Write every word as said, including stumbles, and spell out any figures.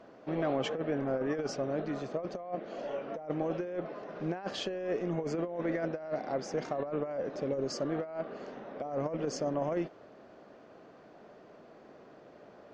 این نمایشگاه بین‌المللی رسانه‌های دیجیتال تا در مورد نقش این حوزه به ما بگن در عرصه خبر و اطلاع رسانی و به هر حال رسانه‌های